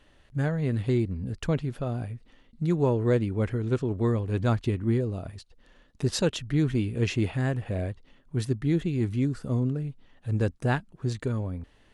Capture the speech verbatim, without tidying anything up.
Marian Hayden, at twenty-five, knew already what her little world had not yet realized, that such beauty as she had had was the beauty of youth only, and that that was going.